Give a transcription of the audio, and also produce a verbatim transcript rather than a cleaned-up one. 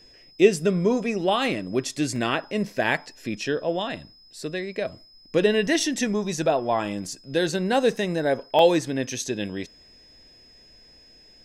is the movie Lion, which does not, in fact, feature a lion. So there you go. But in addition to movies about lions, there's another thing that I've always been interested in researching.